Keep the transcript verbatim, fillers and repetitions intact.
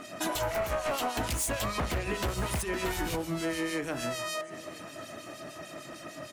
Say, girl, you don't know say you love me.